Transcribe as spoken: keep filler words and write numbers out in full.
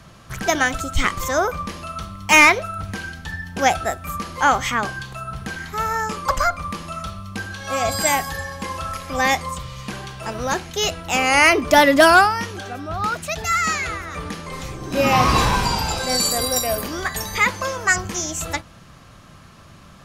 the monkey capsule, and wait, let's, oh, help. Help. Okay, so let's unlock it, and da-da-da, drumroll ta-da! There, there's a little purple monkey stuck